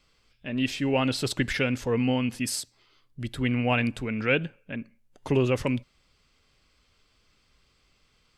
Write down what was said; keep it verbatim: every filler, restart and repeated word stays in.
And if you want a subscription for a month, it's between one and two hundred and closer from